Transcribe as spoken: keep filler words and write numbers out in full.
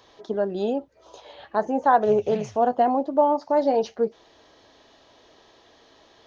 aquilo ali. Assim, sabe, eles foram até muito bons com a gente, porque